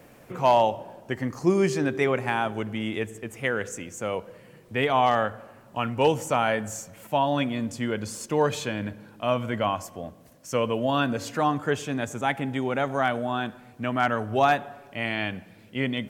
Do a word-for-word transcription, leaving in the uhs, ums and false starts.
call the conclusion that they would have would be it's, it's heresy. So they are on both sides falling into a distortion of the gospel. So the one, the strong Christian that says, I can do whatever I want, no matter what, and even